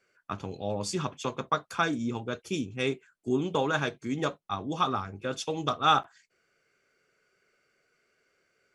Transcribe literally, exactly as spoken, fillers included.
啊同俄羅斯合作嘅北溪二號嘅天然氣管道咧係捲入啊烏克蘭嘅衝突啦。